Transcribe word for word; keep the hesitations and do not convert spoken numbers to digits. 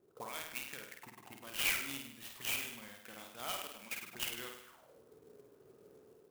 Ура, Питер, такие, такие большие, недостижимые города, потому что ты живешь